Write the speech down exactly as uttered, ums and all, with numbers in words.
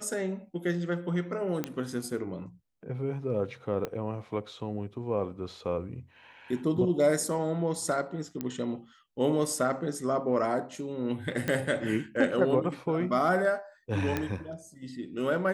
cem, porque a gente vai correr para onde para ser ser humano? É verdade, cara. É uma reflexão muito válida, sabe? E todo Ma- lugar é só Homo sapiens, que eu chamo Homo sapiens laboratium. Eita, É que um homem agora que foi. trabalha e o homem que assiste. Não é mais